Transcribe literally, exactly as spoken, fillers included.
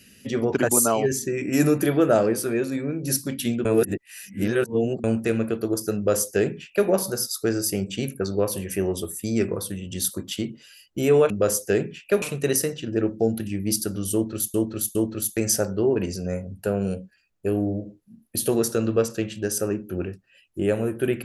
Tribunal. advocacia se- e no tribunal, isso mesmo, e um discutindo. Ele é um, é um tema que eu estou gostando bastante, que eu gosto dessas coisas científicas, gosto de filosofia, gosto de discutir, e eu acho bastante, que eu acho interessante ler o ponto de vista dos outros, outros, outros pensadores, né? Então, eu estou gostando bastante dessa leitura. E é uma leitura que